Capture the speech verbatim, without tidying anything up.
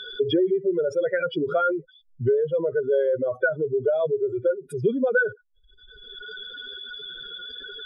ג'יי ליפל מנסה לקחת שולחן, ויש שם כזה מאבטח מבוגר, וכזה, תעזבו לי מהדרך.